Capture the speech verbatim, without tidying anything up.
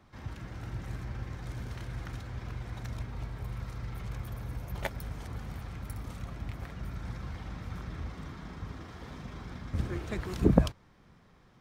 Take a look at that.